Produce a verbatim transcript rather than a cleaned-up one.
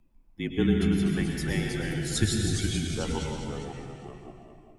The ability to maintain a consistent heat level